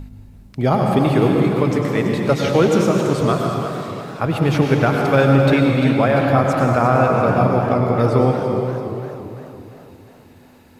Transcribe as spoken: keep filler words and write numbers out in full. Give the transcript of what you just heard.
Ja, finde ich irgendwie konsequent, dass Scholz es am Schluss macht. Habe ich mir schon gedacht, weil mit Themen wie Wirecard-Skandal oder Warburg Bank oder so